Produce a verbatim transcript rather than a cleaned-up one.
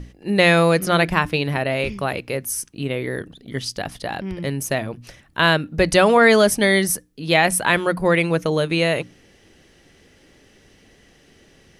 No, it's mm. not a caffeine headache. Like it's, you know, you're you're stuffed up. Mm. And so, um, but don't worry, listeners. Yes, I'm recording with Olivia.